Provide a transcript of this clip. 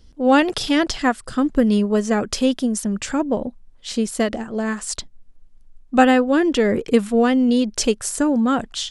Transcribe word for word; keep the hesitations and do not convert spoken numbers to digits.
One can't have company without taking some trouble, she said at last. But I wonder if one need take so much.